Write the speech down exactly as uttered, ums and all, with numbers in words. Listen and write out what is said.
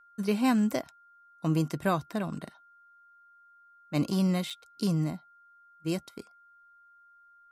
aldrig hände om vi inte pratar om det. Men innerst inne vet vi.